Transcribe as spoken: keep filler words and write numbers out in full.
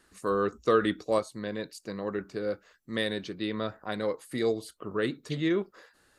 for thirty plus minutes in order to manage edema. I know it feels great to you,